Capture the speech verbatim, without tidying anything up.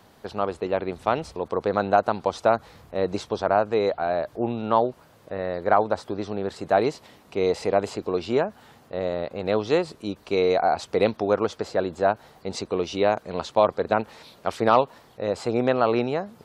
Les noves de llar d'infants, el proper mandat Amposta eh, disposarà d'un nou eh, grau d'estudis universitaris que serà de psicologia eh, en Euses i que esperem poder-lo especialitzar en psicologia en l'esport. Per tant, al final eh, seguim en la línia